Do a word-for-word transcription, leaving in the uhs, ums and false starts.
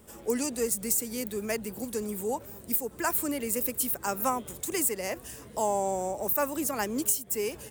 Au lieu de, d'essayer de mettre des groupes de niveau, il faut plafonner les effectifs à vingt pour tous les élèves en, en favorisant la mixité.